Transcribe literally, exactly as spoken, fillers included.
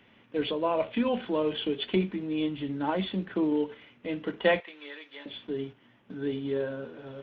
There's a lot of fuel flow, so it's keeping the engine nice and cool and protecting it against the, the uh, uh,